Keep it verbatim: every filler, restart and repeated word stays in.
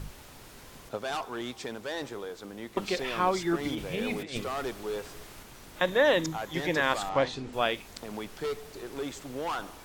of outreach and evangelism, and you can Look see at on how the you're screen behaving. There, we started with. And then you can ask questions like, and we picked at least one